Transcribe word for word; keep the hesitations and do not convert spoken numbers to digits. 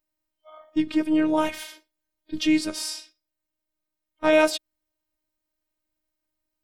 You've given your life to Jesus. I ask